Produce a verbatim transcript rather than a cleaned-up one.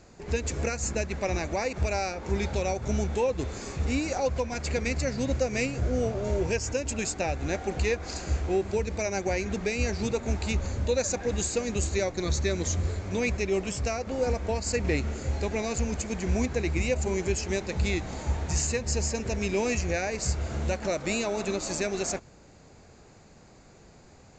Importante para a cidade de Paranaguá e para, para o litoral como um todo, e automaticamente ajuda também o, o restante do estado, né? Porque o Porto de Paranaguá indo bem ajuda com que toda essa produção industrial que nós temos no interior do estado, ela possa ir bem. Então para nós é um motivo de muita alegria, foi um investimento aqui de cento e sessenta milhões de reais da Klabin, onde nós fizemos essa